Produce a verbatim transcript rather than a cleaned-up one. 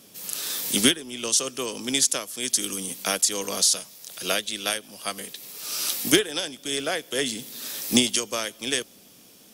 Ìbéèrè mi lọ sọ́dọ̀ Mínísítà fún ètò ìròyìn àti ọ̀rọ̀ àṣà Alhaji Lai Mohammed. Ìbéèrè náà ni pé láìpẹ́ yìí ní ìjọba ìpínlẹ̀